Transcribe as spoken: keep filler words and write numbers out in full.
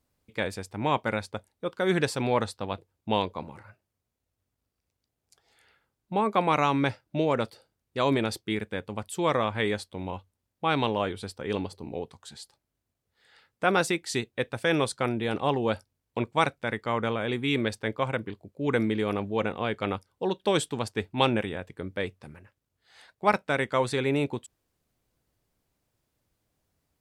ikäisestä maaperästä, jotka yhdessä muodostavat maankamaran. Maankamaramme muodot ja ominaispiirteet ovat suoraa heijastumaa maailmanlaajuisesta ilmastonmuutoksesta. Tämä siksi, että Fennoskandian alue on kvarttärikaudella eli viimeisten kahden pilkku kuuden miljoonan vuoden aikana ollut toistuvasti mannerjäätikön peittämänä. Kvarttärikausi eli niin kutsuttu